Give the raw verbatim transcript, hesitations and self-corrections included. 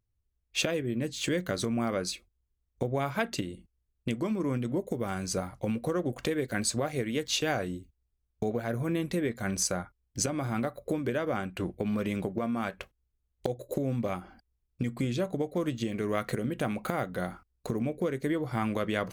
shaaha ibiri n'ekicweka z'omwabazyo. Obwahati nigwo murundi gw'okubanza omukoro ogw'okutebeekanisibwa aheeru y'ekishaayi obwe hariho n'entebeekanisa z'amahanga kukumbira abantu omu muringo gw'amaato. Okukumba nikwija kuba kw'orugyendo rwa kilomita mukaaga kurumu okworeka eby'obuhangwa bya